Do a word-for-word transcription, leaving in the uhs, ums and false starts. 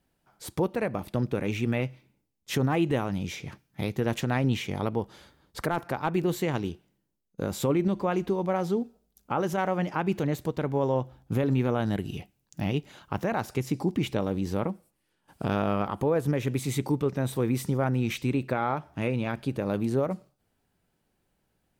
spotreba v tomto režime čo najideálnejšia, hej, teda čo najnižšia, alebo skrátka, aby dosiahli solidnú kvalitu obrazu, ale zároveň, aby to nespotrebovalo veľmi veľa energie. Hej. A teraz, keď si kúpiš televízor a povedzme, že by si si kúpil ten svoj vysnívaný štyri ká, hej, nejaký televízor,